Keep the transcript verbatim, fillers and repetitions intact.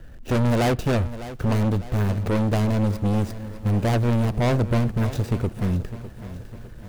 Joining the light here, commanded Pat, going down on his knees and gathering up all the burnt matches he could find.